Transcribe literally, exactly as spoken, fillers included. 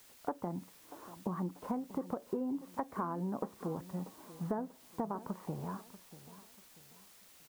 og dans, og han kaldte på en af karlene og spurgte, hvad der var på færde.